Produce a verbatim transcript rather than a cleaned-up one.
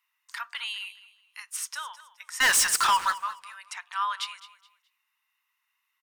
company, it still exists. It's called Remote Viewing Technologies.